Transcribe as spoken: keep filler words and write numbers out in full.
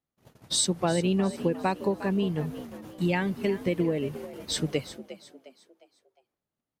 Su padrino fue Paco Camino y Ángel Teruel, su tesoro.